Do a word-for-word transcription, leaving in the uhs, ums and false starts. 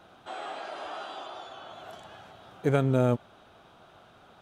إذن